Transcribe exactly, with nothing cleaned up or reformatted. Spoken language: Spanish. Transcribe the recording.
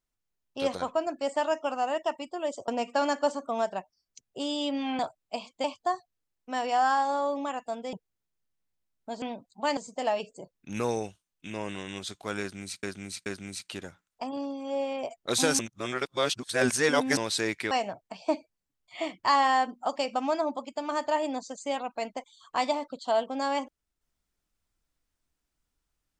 Y después total. cuando empieza a recordar el capítulo y se conecta una cosa con otra. Y mm, este, esta me había dado un maratón de... no sé, mm, bueno, si te la viste. No, no, no, no sé cuál es, ni siquiera, ni siquiera, ni siquiera. Eh, O sea, mm, no recuerdo, o sea, el Zelo que mm, no sé qué. bueno, ah, ok, vámonos un poquito más atrás y no sé si de repente hayas escuchado alguna vez